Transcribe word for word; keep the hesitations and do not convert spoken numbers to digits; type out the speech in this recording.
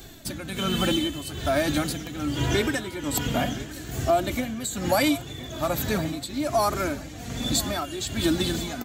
secretary के level पर delegate हो सकता है, जॉइंट सेक्रेटरी के लेवल पे भी डेलीगेट हो सकता है, लेकिन इनमें सुनवाई हर हफ्ते होनी चाहिए और इसमें आदेश भी जल्दी जल्दी